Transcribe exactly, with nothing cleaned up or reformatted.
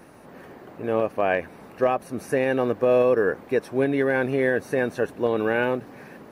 You know, if I drop some sand on the boat or it gets windy around here and sand starts blowing around,